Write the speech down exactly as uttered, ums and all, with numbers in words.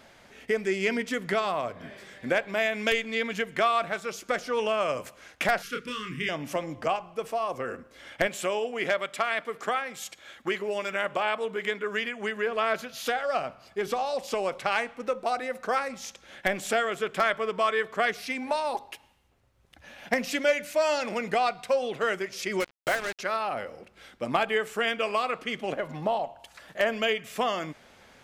in the image of God. And that man made in the image of God has a special love cast upon him from God the Father. And so we have a type of Christ. We go on in our Bible, begin to read it, we realize that Sarah is also a type of the body of Christ. And Sarah's a type of the body of Christ. She mocked and she made fun when God told her that she would bear a child. But my dear friend, a lot of people have mocked and made fun